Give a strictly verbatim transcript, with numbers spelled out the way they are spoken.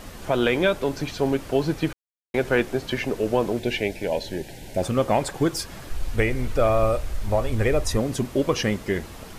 verlängert und sich somit positiv auf das Verhältnis zwischen Ober- und Unterschenkel auswirkt. Also nur ganz kurz, wenn, der, wenn in Relation zum Oberschenkel